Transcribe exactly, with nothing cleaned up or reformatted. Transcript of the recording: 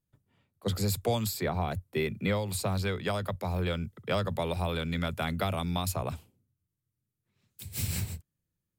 koska se sponssia haettiin, niin Oulussahan se jalkapallon, jalkapallohalli on nimeltään Garam Masala.